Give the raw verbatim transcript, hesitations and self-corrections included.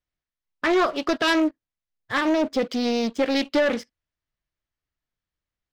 Ayo ikutan anu jadi cheerleader.